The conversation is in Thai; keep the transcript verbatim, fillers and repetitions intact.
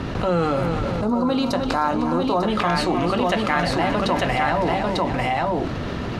เออแล้วมันก็ไม่รีบจัดการรู้ตัวไม่มีความสุขมันก็รีบจัดการแล้วก็จบแล้วแล้วก็จบแล้ว